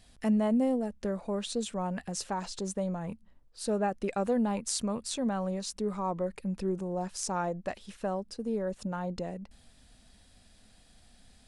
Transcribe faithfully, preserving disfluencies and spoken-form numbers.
And then they let their horses run as fast as they might, so that the other knight smote Sir Melias through hauberk and through the left side, that he fell to the earth nigh dead.